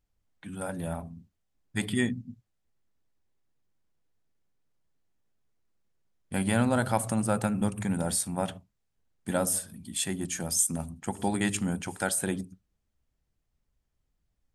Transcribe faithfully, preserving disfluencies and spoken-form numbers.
Güzel ya. Peki ya genel olarak haftanın zaten dört günü dersin var. Biraz şey geçiyor aslında. Çok dolu geçmiyor. Çok derslere git.